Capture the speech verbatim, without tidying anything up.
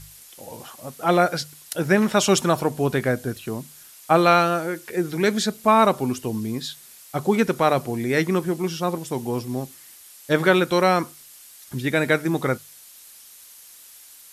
Αλλά δεν θα σώσει την ανθρωπότητα ή κάτι τέτοιο. Αλλά δουλεύει σε πάρα πολλούς τομείς. Ακούγεται πάρα πολύ. Έγινε ο πιο πλούσιος άνθρωπος στον κόσμο. Έβγαλε τώρα. Βγήκανε κάτι δημοκρατία.